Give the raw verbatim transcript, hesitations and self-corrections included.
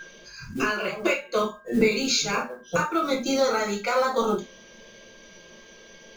Al respecto, Berisha ha prometido erradicar la corrupción